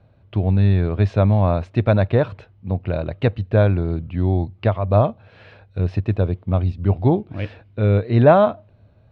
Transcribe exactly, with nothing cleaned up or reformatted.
tourné euh, récemment à Stepanakert, donc la, la capitale euh, du Haut-Karabakh. Euh, c'était avec Maris Burgo. Oui. Euh, et là,